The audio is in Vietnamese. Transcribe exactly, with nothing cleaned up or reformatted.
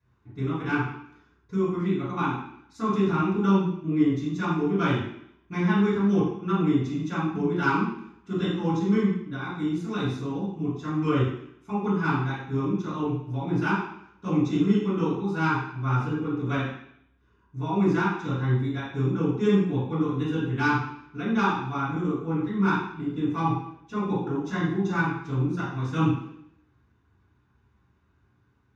tiếng nói Việt Nam. Thưa quý vị và các bạn, sau chiến thắng Thu Đông một nghìn chín trăm bốn mươi bảy, ngày hai mươi tháng một năm một nghìn chín trăm bốn mươi tám, Chủ tịch Hồ Chí Minh đã ký sắc lệnh số một trăm mười phong quân hàm đại tướng cho ông Võ Nguyên Giáp, Tổng Chỉ huy Quân đội Quốc gia và Dân quân tự vệ. Võ Nguyên Giáp trở thành vị đại tướng đầu tiên của Quân đội Nhân dân Việt Nam, lãnh đạo và đưa đội quân cách mạng đi tiên phong trong cuộc đấu tranh vũ trang chống giặc ngoại xâm.